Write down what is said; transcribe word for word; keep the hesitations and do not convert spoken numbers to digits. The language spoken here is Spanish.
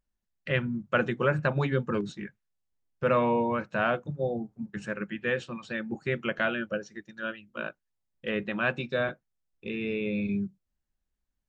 En particular está muy bien producida, pero está como, como que se repite eso, no sé, en Búsqueda Implacable me parece que tiene la misma eh, temática. Eh,